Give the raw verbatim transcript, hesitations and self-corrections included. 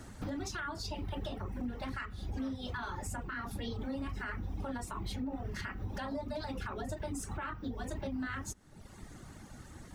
แล้วเมื่อเช้าเช็คแพ็กเกจของคุณนุชนะคะมีเอ่อสปาฟรีด้วยนะคะคนละสองชั่วโมงค่ะก็เลือกได้เลยค่ะว่าจะเป็นสครับหรือว่าจะเป็นมาสก์